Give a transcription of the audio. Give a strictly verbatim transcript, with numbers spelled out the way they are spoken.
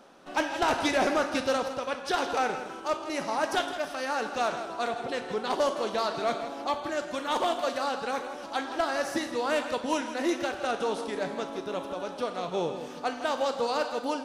अल्लाह की रहमत की तरफ तवज्जो कर, अपनी हाजत पे ख्याल कर और अपने गुनाहों को याद रख, अपने गुनाहों को याद रख। अल्लाह ऐसी दुआएं कबूल नहीं करता जो उसकी रहमत की तरफ तवज्जो ना हो। अल्लाह वो दुआ कबूल